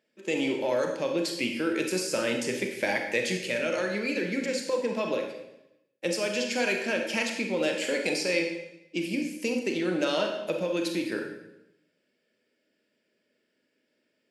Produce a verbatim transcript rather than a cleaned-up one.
than you are a public speaker. It's a scientific fact that you cannot argue either. You just spoke in public. And so I just try to kind of catch people in that trick and say, if you think that you're not a public speaker,